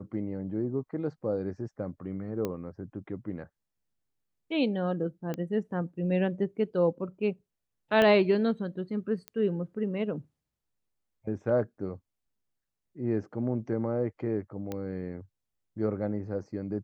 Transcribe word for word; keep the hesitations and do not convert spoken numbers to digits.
opinión, yo digo que los padres están primero, no sé tú qué opinas. Sí, no, los padres están primero antes que todo porque para ellos nosotros siempre estuvimos primero. Exacto. Y es como un tema de que, como de, de organización de